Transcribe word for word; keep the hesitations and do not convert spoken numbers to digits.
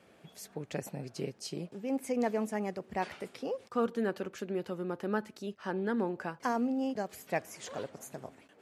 współczesnych dzieci. Więcej nawiązania do praktyki. Koordynator przedmiotowy matematyki Hanna Mąka. A mniej do abstrakcji w szkole podstawowej.